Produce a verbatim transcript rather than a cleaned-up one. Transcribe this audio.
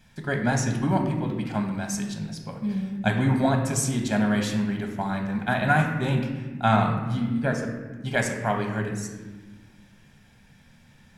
It's a great message. We want people to become the message in this book. Mm-hmm. Like, we want to see a generation redefined. And I, and I think um, you, you guys have, you guys have probably heard it.